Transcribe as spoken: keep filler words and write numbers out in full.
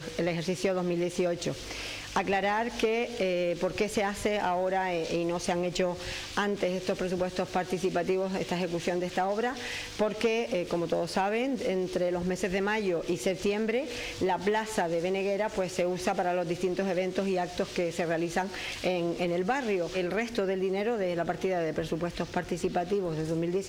el ejercicio dos mil dieciocho. Aclarar que eh, por qué se hace ahora eh, y no se han hecho antes estos presupuestos participativos, esta ejecución de esta obra, porque, eh, como todos saben, entre los meses de mayo y septiembre la plaza de Beneguera pues se usa para los distintos eventos y actos que se realizan en, en el barrio. El resto del dinero de la partida de presupuestos participativos de dos mil dieciocho